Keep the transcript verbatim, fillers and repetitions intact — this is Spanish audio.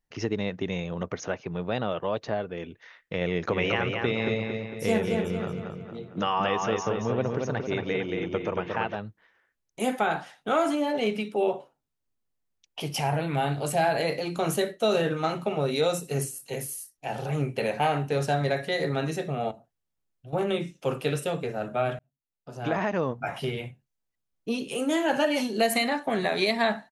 franquicia tiene, tiene unos personajes muy buenos, Rochard, el, el comediante, Cierto, cierto, cierto. el... No, esos son muy buenos personajes, el, el- el Doctor Manhattan. Epa, no, sí, dale, y tipo, qué charro el man. O sea, el, el concepto del man como Dios es, es, es re interesante. O sea, mira que el man dice como, bueno, ¿y por qué los tengo que salvar? O sea, Claro, ¿para qué? Y, y nada, dale, la escena con la vieja.